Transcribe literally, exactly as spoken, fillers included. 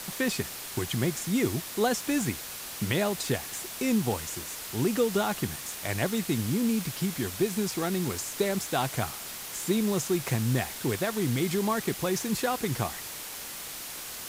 efficient, which makes you less busy. Mail checks, invoices, legal documents, and everything you need to keep your business running with Stamps dot com. Seamlessly connect with every major marketplace and shopping cart.